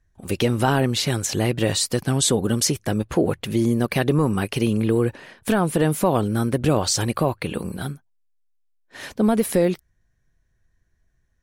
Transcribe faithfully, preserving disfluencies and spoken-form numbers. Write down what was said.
Hon fick en varm känsla i bröstet när hon såg dem sitta med portvin och kardemummakringlor framför den falnande brasan i kakelugnen. De hade följt